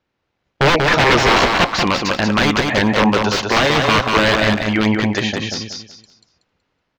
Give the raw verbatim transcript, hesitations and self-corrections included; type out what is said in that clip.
All colours are approximate and may depend on the display, hardware and viewing conditions.